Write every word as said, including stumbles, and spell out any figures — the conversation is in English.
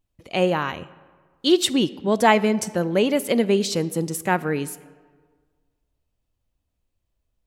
with A I. Each week, we'll dive into the latest innovations and discoveries